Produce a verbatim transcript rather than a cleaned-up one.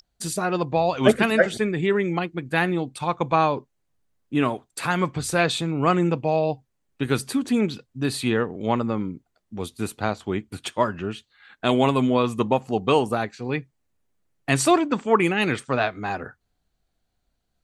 side of the ball. It was kind of interesting to hearing Mike McDaniel talk about, you know, time of possession, running the ball, because two teams this year, one of them was this past week, the Chargers, and one of them was the Buffalo Bills, actually. And so did the 49ers, for that matter.